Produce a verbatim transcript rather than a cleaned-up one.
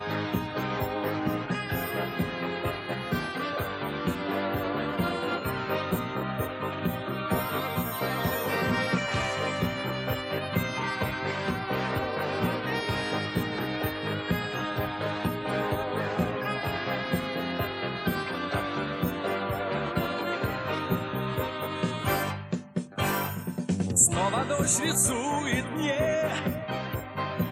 Снова дождь рисует мне